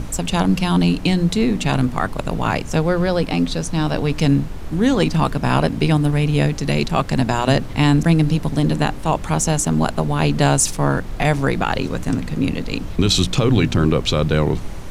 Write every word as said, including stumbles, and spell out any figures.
of Chatham County into Chatham Park with a white. So we're really anxious now that we can really talk about it, be on the radio today talking about it, and bringing people into that thought process and what the white does for everybody within the community. This is totally turned upside down with